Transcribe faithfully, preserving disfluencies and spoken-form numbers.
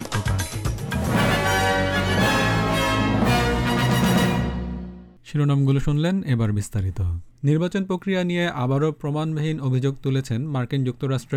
拜拜。শিরোনামগুলো শুনলেন, এবার বিস্তারিত। নির্বাচন প্রক্রিয়া নিয়ে আবারও প্রমাণবিহীন অভিযোগ তুলেছেন মার্কিন যুক্তরাষ্ট্রের